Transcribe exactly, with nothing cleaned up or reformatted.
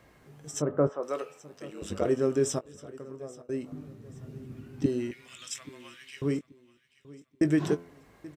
circle ਸਦਰ youth Akali Dal ਦੇ ਸਾਰੇ ਸਰਕਲ ਪ੍ਰਧਾਨਾਂ ਦੀ ਤੇ ਹੋਈ ਦੇ ਵਿੱਚ